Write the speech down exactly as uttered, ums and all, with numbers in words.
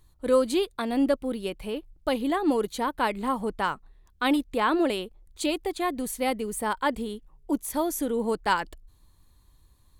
रोजी आनंदपूर येथे पहिला मोर्चा काढला होता आणि त्यामुळे चेतच्या दुसऱ्या दिवसाआधी उत्सव सुरू होतात.